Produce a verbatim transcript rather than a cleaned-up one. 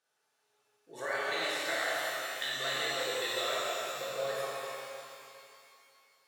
Wrapped in a scarf and blinded by the bizarre but boy.